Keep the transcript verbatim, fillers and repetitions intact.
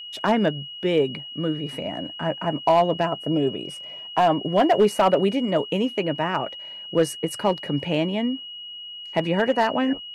I'm a big movie fan. I, I'm all about the movies. Um, one that we saw that we didn't know anything about was, it's called Companion. Have you heard of that one?